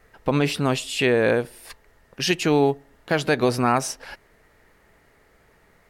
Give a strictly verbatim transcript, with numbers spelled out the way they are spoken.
pomyślność w życiu każdego z nas.